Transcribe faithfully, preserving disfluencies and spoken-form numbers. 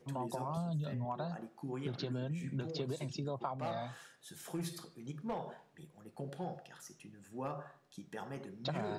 Nó có nhựa ngọt á, được chế biến được chế biến thành xì dầu phong này. Se frustre uniquement, mais on les comprend car c'est une voie qui permet de mieux